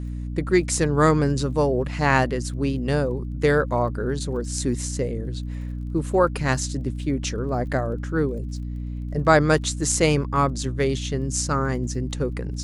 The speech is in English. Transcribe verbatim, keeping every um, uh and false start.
The Greeks and Romans of old had, as we know, their augurs or soothsayers, who forecasted the future like our Druids, and by much the same observations, signs, and tokens.